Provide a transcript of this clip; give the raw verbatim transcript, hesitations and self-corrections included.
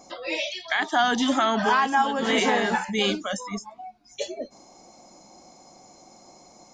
I told you, homeboy. I know what you said. Being persistent.